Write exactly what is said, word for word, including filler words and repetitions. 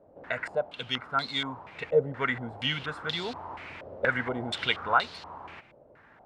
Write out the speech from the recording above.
Except a big thank you to everybody who's viewed this video, everybody who's clicked like,